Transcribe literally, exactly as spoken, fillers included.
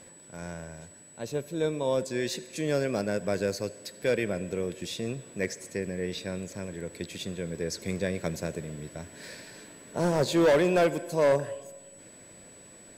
아, 아시아 필름 어워즈 십 주년을 맞아서 특별히 만들어주신 넥스트 제너레이션 상을 이렇게 주신 점에 대해서 굉장히 감사드립니다. 아, 아주 어린 날부터